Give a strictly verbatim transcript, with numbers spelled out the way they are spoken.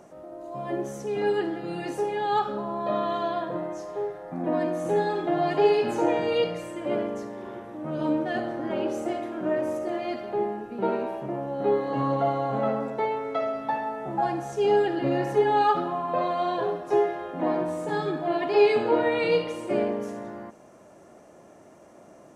Once you lose your heart, once somebody takes it from the place it rested in before. Once you lose your heart, once somebody wakes it